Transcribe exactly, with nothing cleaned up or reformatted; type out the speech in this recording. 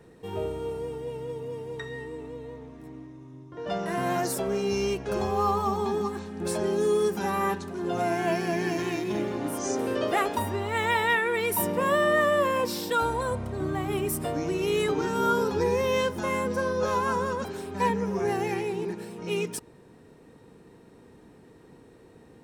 As we go to that place, that very special place, we will live and love and reign eternally.